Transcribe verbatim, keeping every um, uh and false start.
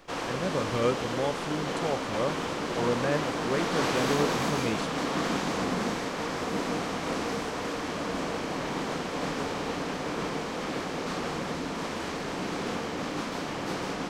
I never heard a more fluent talker or a man of greater general information.